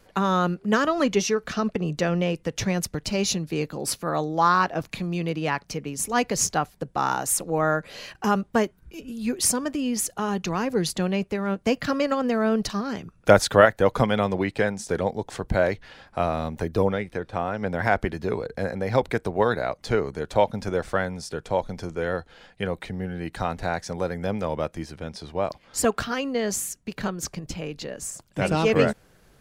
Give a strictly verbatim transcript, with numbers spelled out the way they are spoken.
Um, not only does your company donate the transportation vehicles for a lot of community activities like a Stuff the Bus, or um, but you, some of these uh, drivers donate their own. They come in on their own time. That's correct. They'll come in on the weekends. They don't look for pay. Um, they donate their time, and they're happy to do it. And, and they help get the word out too. They're talking to their friends. They're talking to their, you know, community contacts and letting them know about these events as well. So kindness becomes contagious. That's correct.